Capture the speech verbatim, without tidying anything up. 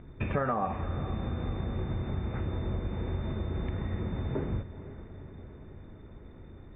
Turn off.